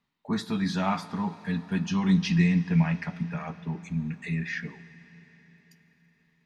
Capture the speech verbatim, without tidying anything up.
Questo disastro è il peggior incidente mai capitato in un airshow.